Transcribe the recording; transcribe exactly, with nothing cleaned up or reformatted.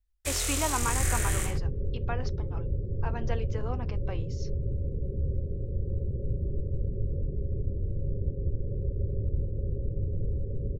És filla de mare camerunesa i pare espanyol, evangelitzador en aquest país.